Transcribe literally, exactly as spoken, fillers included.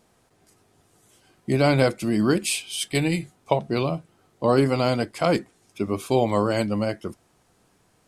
You don't have to be rich, skinny, popular, or even own a cape to perform a random act of